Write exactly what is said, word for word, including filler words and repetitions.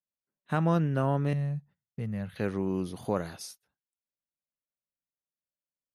همان نام به نرخ روزخور است.